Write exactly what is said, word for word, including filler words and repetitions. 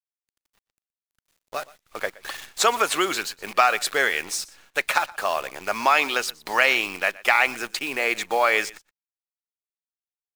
What? Okay. Some of it's rooted in bad experience. The catcalling and the mindless braying that gangs of teenage boys